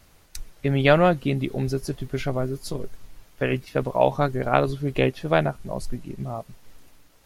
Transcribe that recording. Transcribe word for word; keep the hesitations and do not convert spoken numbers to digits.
Im Januar gehen die Umsätze typischerweise zurück, weil die Verbraucher gerade so viel Geld für Weihnachten ausgegeben haben.